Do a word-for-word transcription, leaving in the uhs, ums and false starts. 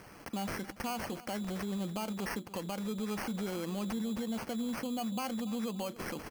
naszych czasów, tak, bo żyjemy bardzo szybko, bardzo dużo się dzieje, młodzi ludzie nastawieni są na bardzo dużo bodźców.